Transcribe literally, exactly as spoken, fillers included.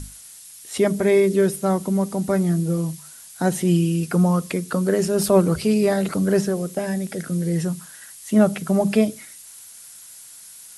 Siempre yo he estado como acompañando así como que el Congreso de Zoología, el Congreso de Botánica, el Congreso, sino que como que